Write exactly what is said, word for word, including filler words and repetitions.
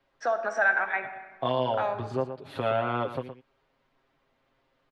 صوت مثلا او حاجه. اه اه. بالظبط. ف... ف...